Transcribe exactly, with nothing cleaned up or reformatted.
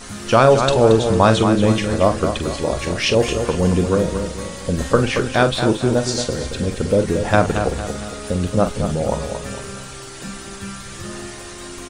Giles' Taurus' miserly nature had offered to his lodger shelter from wind and rain, and the furniture absolutely necessary to make the bedroom habitable, and nothing more.